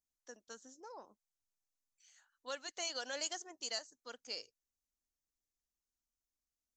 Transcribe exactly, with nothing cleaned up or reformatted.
Entonces, no. Vuelvo y te digo, no le digas mentiras porque